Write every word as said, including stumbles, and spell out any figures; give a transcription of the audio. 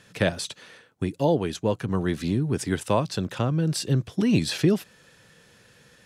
Cast. We always welcome a review with your thoughts and comments, and please feel free